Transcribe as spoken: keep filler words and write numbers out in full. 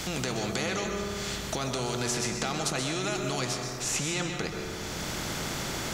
de bombero, cuando necesitamos ayuda, no es siempre.